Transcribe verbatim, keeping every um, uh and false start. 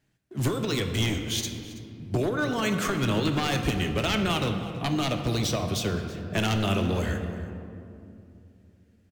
verbally abused. Borderline criminal, in my opinion, but I'm not a I'm not a police officer and I'm not a lawyer.